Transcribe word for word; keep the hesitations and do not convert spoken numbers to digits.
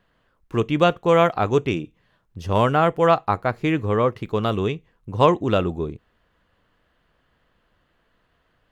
প্ৰতিবাদ কৰাৰ আগতেই ঝৰ্ণাৰ পৰা আকাশীৰ ঘৰৰ ঠিকনালৈ ঘৰ ওলালোগৈ